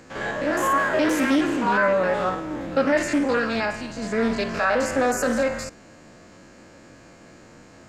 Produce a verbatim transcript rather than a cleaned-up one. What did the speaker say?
It was, it was neat from here, however. But most importantly, our future is very big data scale subject.